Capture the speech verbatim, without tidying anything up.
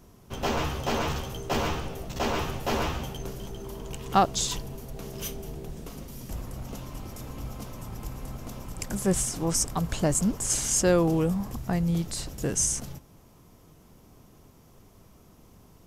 Ouch. This was unpleasant, so I need this.